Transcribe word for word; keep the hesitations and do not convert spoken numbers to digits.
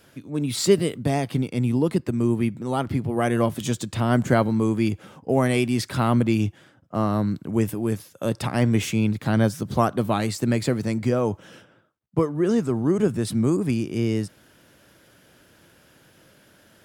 When you sit it back and, and you look at the movie, a lot of people write it off as just a time travel movie or an eighties comedy um, with with a time machine kind of as the plot device that makes everything go. But really the root of this movie is